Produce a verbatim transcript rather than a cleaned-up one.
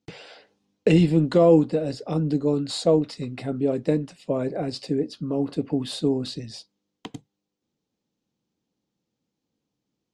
Even gold that has undergone salting can be identified as to its multiple sources.